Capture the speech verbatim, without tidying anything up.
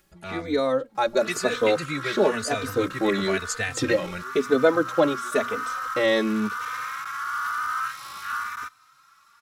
Here um, we are. I've got a special short episode for you today. It's November twenty-second, and